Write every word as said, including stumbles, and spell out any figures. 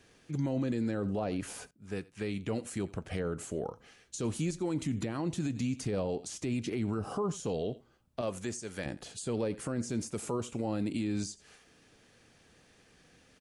moment in their life that they don't feel prepared for. So he's going to, down to the detail, stage a rehearsal of this event. So like, for instance, the first one is